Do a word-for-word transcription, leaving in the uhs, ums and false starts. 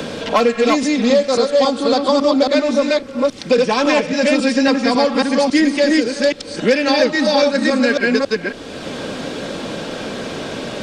or it can easily create a responsible accountable mechanism. The Jamia Association have come out with sixteen cases wherein all these balls exonerated.